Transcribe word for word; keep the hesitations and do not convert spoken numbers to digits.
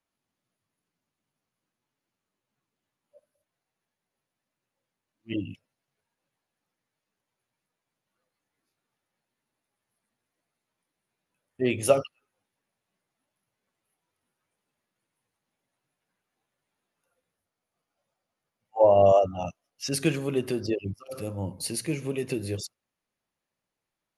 Oui. Exact. Voilà, c'est ce que je voulais te dire, exactement. C'est ce que je voulais te dire.